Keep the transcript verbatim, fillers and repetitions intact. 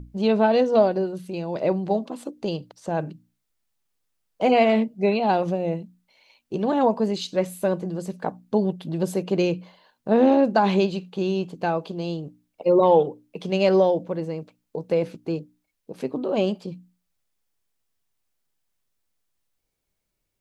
Dia várias horas, assim, é um é um bom passatempo, sabe? É, ganhava, é. E não é uma coisa estressante de você ficar puto, de você querer ah, dar rage quit e tal, que nem é LOL, que nem é LOL, por exemplo, ou T F T. Eu fico doente.